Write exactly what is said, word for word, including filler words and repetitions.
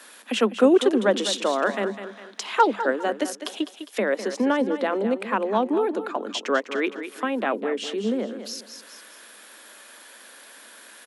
I shall go to the registrar and tell her that this Kate Ferris is neither down in the catalog nor the college directory to find out where she lives.